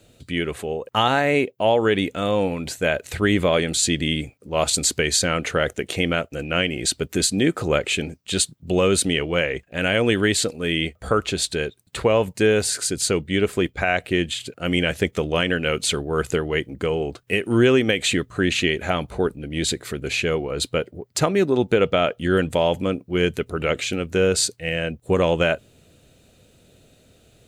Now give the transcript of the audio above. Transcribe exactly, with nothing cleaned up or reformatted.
Beautiful. I already owned that three-volume C D Lost in Space soundtrack that came out in the nineties, but this new collection just blows me away. And I only recently purchased it. twelve discs. It's so beautifully packaged. I mean, I think the liner notes are worth their weight in gold. It really makes you appreciate how important the music for the show was. But tell me a little bit about your involvement with the production of this and what all that